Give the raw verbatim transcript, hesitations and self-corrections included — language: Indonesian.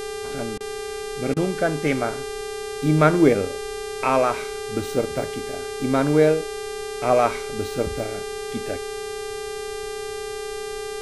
akan merenungkan tema Immanuel, Allah beserta kita. Immanuel, Allah beserta kita.